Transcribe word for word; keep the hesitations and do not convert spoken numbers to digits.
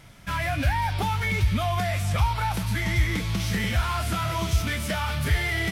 Я непомітно весь образ твій, чия заручниця ти.